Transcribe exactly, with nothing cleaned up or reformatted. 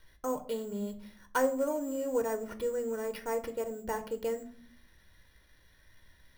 Oh, Amy, I little knew what I was doing when I tried to get him back again.